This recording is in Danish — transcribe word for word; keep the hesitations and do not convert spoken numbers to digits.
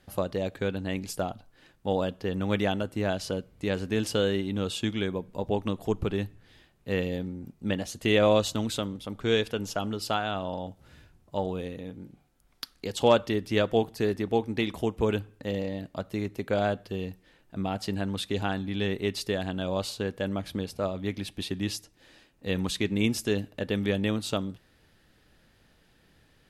for det er at køre den her enkeltstart. Hvor at øh, nogle af de andre, de har altså, de har altså deltaget i noget cykelløb og, og brugt noget krudt på det. Øh, men altså, det er jo også nogen, som, som kører efter den samlede sejr, og, og øh, jeg tror, at det, de, har brugt, de har brugt en del krudt på det, øh, og det, det gør, at, øh, at Martin han måske har en lille edge der. Han er jo også øh, Danmarksmester og virkelig specialist. Øh, måske den eneste af dem, vi har nævnt, som